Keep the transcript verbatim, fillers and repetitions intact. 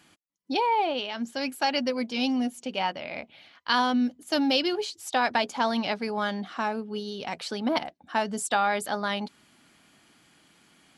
Yay! I'm so excited that we're doing this together. Um, so maybe we should start by telling everyone how we actually met, how the stars aligned.